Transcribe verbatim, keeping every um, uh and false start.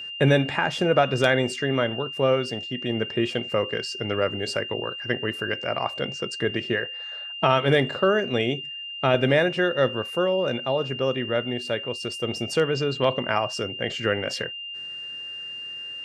And then passionate about designing streamlined workflows and keeping the patient focus in the revenue cycle work. I think we forget that often, so it's good to hear. Um, and then currently, uh, the manager of referral and eligibility revenue cycle systems and services. Welcome, Allison. Thanks for joining us here.